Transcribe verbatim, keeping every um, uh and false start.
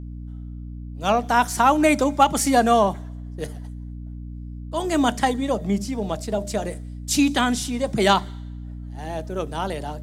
Ngal tak sao nei to papa siano. Kong e matai biro miji bo machirau chiare chi tan shi de phaya. Eh to ro na le da